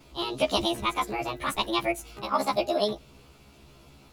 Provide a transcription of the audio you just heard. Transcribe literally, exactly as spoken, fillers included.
and drip campaigns to past customers and prospecting efforts and all the stuff they're doing,